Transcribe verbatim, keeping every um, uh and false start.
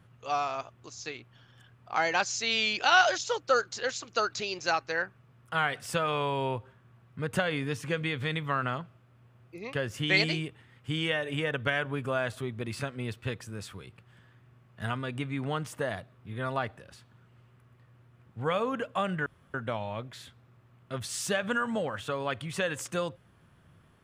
Uh, let's see. All right, I see. Uh, there's still thirteen. There's some thirteens out there. All right, so I'm gonna tell you, this is gonna be a Vinny Verno, because mm-hmm. he Vandy? he had he had a bad week last week, but he sent me his picks this week, and I'm gonna give you one stat. You're gonna like this. Road underdogs of seven or more. So, like you said, it's still